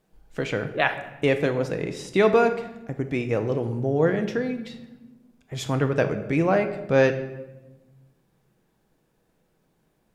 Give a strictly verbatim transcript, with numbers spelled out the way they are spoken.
For sure. Yeah. If there was a steelbook, I would be a little more intrigued. I just wonder what that would be like, but